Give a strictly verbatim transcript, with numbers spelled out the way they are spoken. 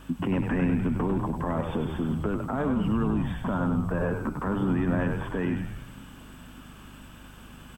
campaigns and political processes, but I was really stunned that the President of the United States